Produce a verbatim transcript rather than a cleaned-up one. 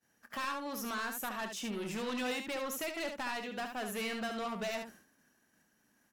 Carlos Massa Ratinho Júnior e pelo secretário da Fazenda Norberto